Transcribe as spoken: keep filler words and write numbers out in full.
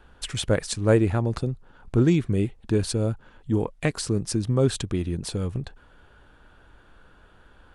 With respects to Lady Hamilton, believe me, dear sir, your Excellency's most obedient servant,